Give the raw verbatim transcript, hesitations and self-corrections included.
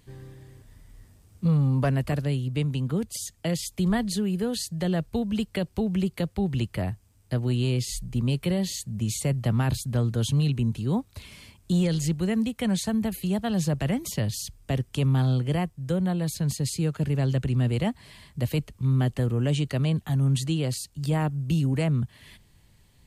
Mm, bona tarda i benvinguts, estimats oïdors de la Pública Pública Pública. Avui és dimecres disset de març del dos mil vint-i-u i els hi podem dir que no s'han de fiar de les aparences, perquè malgrat dona la sensació que arriba el de primavera, de fet, meteorològicament en uns dies ja viurem